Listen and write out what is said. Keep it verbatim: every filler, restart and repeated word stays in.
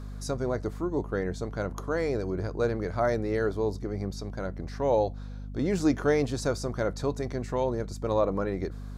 something like the frugal crane or some kind of crane that would let him get high in the air as well as giving him some kind of control. But usually cranes just have some kind of tilting control, and you have to spend a lot of money to get